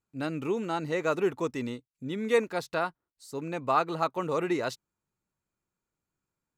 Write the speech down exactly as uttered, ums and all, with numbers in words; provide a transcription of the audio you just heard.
ನನ್ ರೂಮ್ ನಾನ್ ಹೇಗಾದ್ರೂ ಇಟ್ಕೊತೀನಿ, ನಿಮ್ಗೇನ್ ಕಷ್ಟ?! ಸುಮ್ನೆ ಬಾಗ್ಲ್ ಹಾಕ್ಕೊಂಡ್ ಹೊರ್ಡಿ ಅಷ್ಟೇ.